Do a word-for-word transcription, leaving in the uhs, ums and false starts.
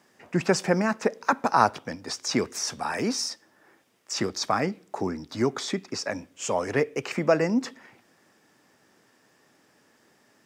Durch das vermehrte Abatmen des C O zwei, C O zwei, Kohlendioxid ist ein Säureäquivalent,